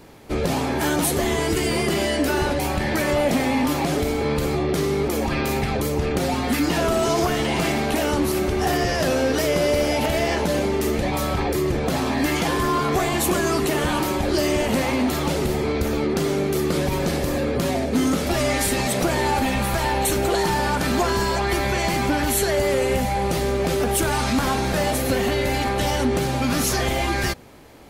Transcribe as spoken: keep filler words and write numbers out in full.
I'm standing in the rain. You know when it comes early, the hours will come late. The place is crowded, facts are clouded, what the papers say. I tried my best to hate them, but the same thing.